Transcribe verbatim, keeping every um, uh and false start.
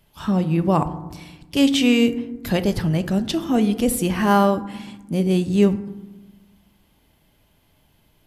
賀語喎。記住佢哋同你講祝賀語嘅時候，你哋要